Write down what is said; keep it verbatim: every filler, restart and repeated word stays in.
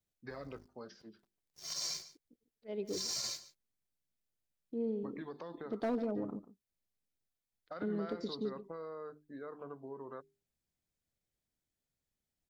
ध्यान रखूंगा इस चीज। Very good. बाकी हम्म। बताओ क्या बताओ क्या हुआ। अरे मैं मैं तो कुछ सोच नहीं रहा था कि यार मैंने बोर हो रहा